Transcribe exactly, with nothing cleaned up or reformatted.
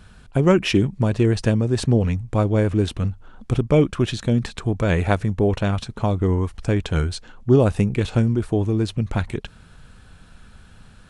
I wrote you, my dearest Emma, this morning, by way of Lisbon, but a boat which is going to Torbay, having brought out a cargo of potatoes, will, I think, get home before the Lisbon packet.